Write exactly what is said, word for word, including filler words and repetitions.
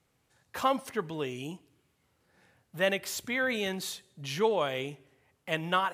comfortably than experience joy and not